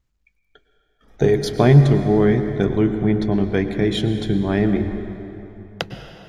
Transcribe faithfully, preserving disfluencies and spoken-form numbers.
They explain to Roy that Luke went on a vacation to Miami.